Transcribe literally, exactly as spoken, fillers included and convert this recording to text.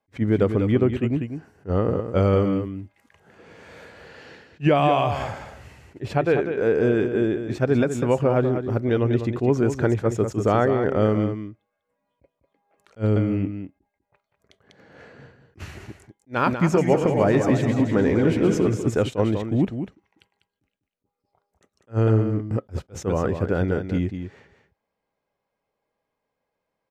wie wir wie da von Miro kriegen. kriegen. Ja, ähm, ja, ja, ich hatte, ich hatte, äh, ich hatte letzte Woche, hatte, hatten wir noch nicht die Kurse, jetzt kann ich was dazu sagen. Ähm, ähm, nach, nach dieser Woche, Woche weiß ich, wie gut mein Englisch ist und es ist erstaunlich gut. gut. Ähm, also das Beste war, ich hatte eine, die